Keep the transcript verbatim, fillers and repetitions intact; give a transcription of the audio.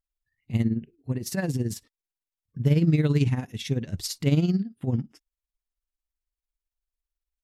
And what it says is they merely ha- should abstain from